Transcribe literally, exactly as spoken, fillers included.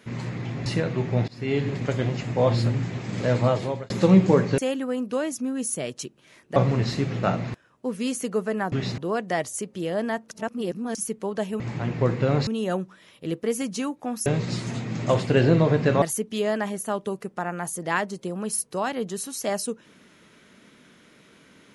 do Conselho para que a gente possa levar as obras tão importantes em dois mil e sete ao município dado. O vice-governador Darcy Piana participou da reunião. Ele presidiu o Conselho. Aos trezentos e noventa e nove. Darcy Piana ressaltou que o Paraná Cidade tem uma história de sucesso